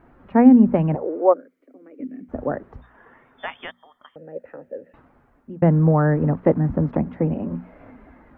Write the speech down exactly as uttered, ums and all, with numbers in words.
try anything, and it worked. Oh my goodness, it worked. My passive, even more, you know, fitness and strength training.